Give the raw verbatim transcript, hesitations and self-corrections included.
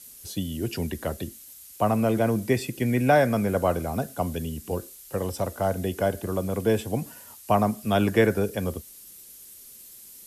CEO ചൂണ്ടിക്കാട്ടി. പണം നൽകാൻ ഉദ്ദേശിക്കുന്നില്ല എന്ന നിലപാടിലാണ് കമ്പനി ഇപ്പോൾ. ഫെഡറൽ സർക്കാരിൻ്റെ ഇക്കാര്യത്തിലുള്ള നിർദ്ദേശവും പണം നൽകരുത് എന്നത്